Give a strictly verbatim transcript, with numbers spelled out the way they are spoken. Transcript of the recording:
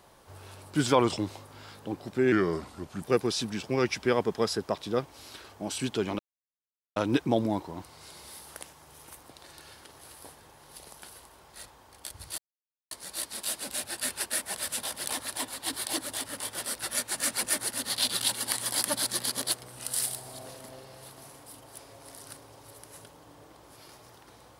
plus vers le tronc. Donc couper euh, le plus près possible du tronc, récupérer à peu près cette partie-là. Ensuite, il y en a nettement moins, quoi.